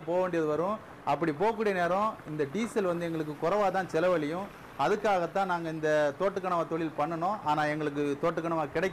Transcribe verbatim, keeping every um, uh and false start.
போக வேண்டியது வரும். அப்படி போகக்கூடிய நேரம் இந்த டீசல் வந்து எங்களுக்கு குறைவாக தான் செலவழியும். அதுக்காகத்தான் நாங்கள் இந்த தோட்டுக்கணவா தொழில் பண்ணணும். ஆனால் எங்களுக்கு தோட்டுக்கணவா கிடைக்கும்.